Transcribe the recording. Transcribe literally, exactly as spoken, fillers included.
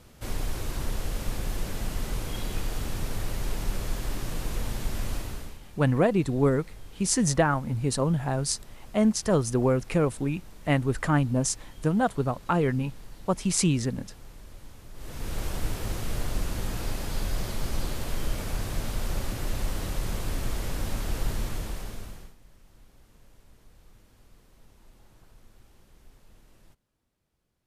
When ready to work, he sits down in his own house and tells the world carefully and with kindness, though not without irony, what he sees in it.